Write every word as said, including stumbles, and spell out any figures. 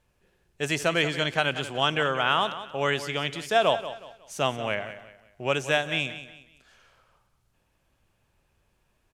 Is he somebody who's going to kind of just wander around, or is he going to settle somewhere? What does that mean?